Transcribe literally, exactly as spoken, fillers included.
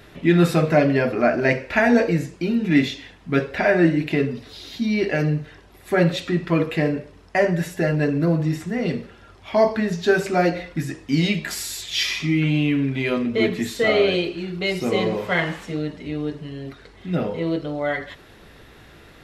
You know, sometimes you have like, like Tyler is English, but Tyler you can hear and French people can understand and know this name. Hop is just like, is extremely on the British say, side. If they say in France, it, would, it wouldn't, no. it wouldn't work.